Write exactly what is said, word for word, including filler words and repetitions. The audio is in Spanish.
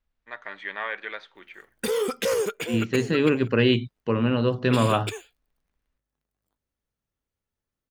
Una canción, a ver, yo la escucho. Y estoy seguro que por ahí, por lo menos dos temas va.